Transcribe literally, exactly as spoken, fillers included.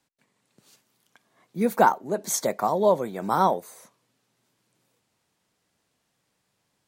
You've got lipstick all over your mouth.